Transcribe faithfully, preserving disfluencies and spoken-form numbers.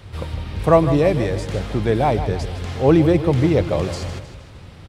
From the heaviest to the lightest, Oliveco vehicles